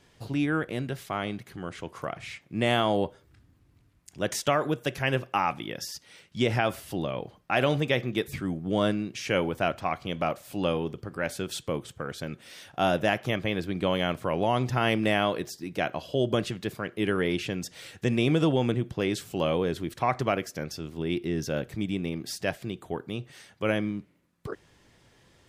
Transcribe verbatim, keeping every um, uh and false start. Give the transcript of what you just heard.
clear and defined commercial crush. Now, let's start with the kind of obvious. You have Flo. I don't think I can get through one show without talking about Flo, the progressive spokesperson. Uh, that campaign has been going on for a long time now. It's it got a whole bunch of different iterations. The name of the woman who plays Flo, as we've talked about extensively, is a comedian named Stephanie Courtney. But I'm